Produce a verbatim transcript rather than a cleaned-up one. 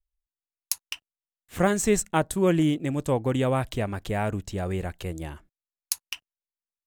Francis Atwoli nĩ mũtongoria wa kĩama kĩa aruti a wĩra Kenya.